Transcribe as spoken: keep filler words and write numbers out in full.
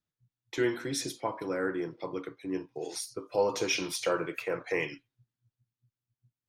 To increase his popularity in public opinion polls, the politician started a campaign.